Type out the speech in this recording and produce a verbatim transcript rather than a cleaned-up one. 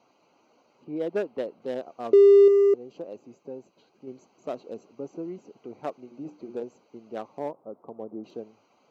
He added that there are financial assistance schemes such as bursaries to help needy students in their hall accommodation.